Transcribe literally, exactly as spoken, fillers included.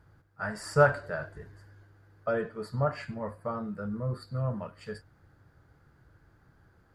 I sucked at it, but it was much more fun than most normal chess.